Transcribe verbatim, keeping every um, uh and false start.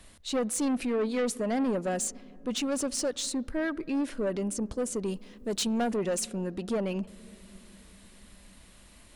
She had seen fewer years than any of us, but she was of such superb Evehood and simplicity that she mothered us from the beginning.